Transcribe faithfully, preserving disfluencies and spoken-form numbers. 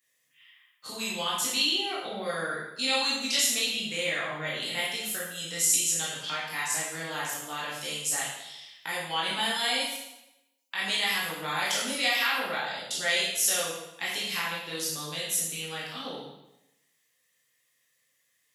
who we want to be, or you know we, we just may be there already. And I think for me this season of the podcast, I've realized a lot of things that I want in my life. I may not have arrived, or maybe I have arrived, right? So I think having those moments and being like, oh,